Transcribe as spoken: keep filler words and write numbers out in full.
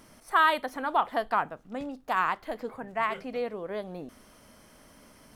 ใช่แต่ฉันต้องบอกเธอก่อนแบบไม่มีการ์ดเธอคือคนแรกที่ได้รู้เรื่องนี้